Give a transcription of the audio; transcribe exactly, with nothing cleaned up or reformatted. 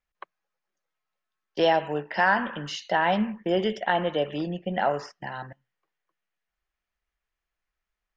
Der Vulkan in Stein bildet eine der wenigen Ausnahmen.